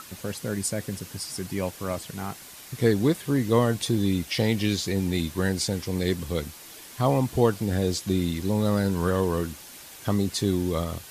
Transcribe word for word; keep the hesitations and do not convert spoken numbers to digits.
the first thirty seconds if this is a deal for us or not. Okay, with regard to the changes in the Grand Central neighborhood, how important has the Long Island Railroad coming to uh,